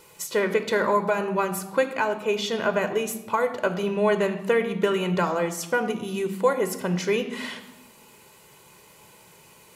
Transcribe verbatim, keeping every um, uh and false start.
Mister Viktor Orban wants quick allocation of at least part of the more than thirty billion dollars from the E U for his country.